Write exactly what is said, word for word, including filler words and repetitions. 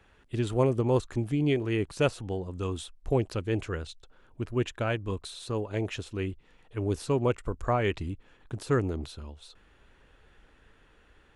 It is one of the most conveniently accessible of those points of interest with which guidebooks so anxiously and with so much propriety concern themselves.